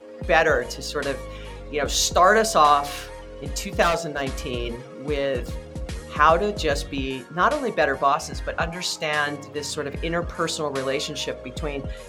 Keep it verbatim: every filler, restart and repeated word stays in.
better to sort of, you know, start us off in two thousand nineteen with how to just be not only better bosses, but understand this sort of interpersonal relationship between